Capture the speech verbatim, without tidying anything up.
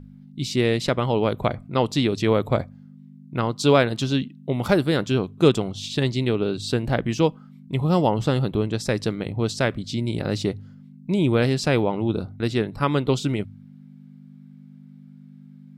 一些下班后的外快，那我自己有接外快，然后之外呢，就是我们开始分享，就是有各种现金流的生态，比如说你会看网络上有很多人在晒正美或者晒比基尼啊那些，你以为那些晒网络的那些人，他们都是免